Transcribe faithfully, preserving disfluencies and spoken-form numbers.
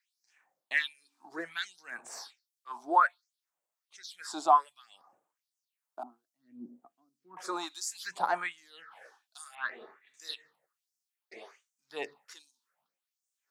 and remembrance of what Christmas is all about. Uh, and unfortunately, this is the time of year uh, that, that can